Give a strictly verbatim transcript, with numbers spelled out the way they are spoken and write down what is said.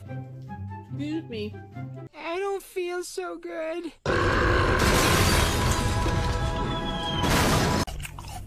Excuse me. I don't feel so good.